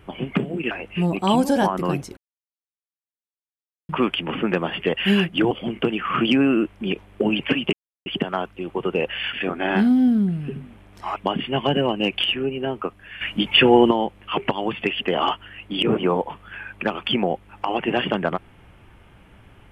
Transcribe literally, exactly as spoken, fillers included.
本当多い来もう青空って感じ。空気も澄んでまして、うん、よ本当に冬に追いついてきたなっていうことでですよね。うん、街中ではね、急になんかイチョウの葉っぱが落ちてきて、あ、いよいよなんか木も慌て出したんだな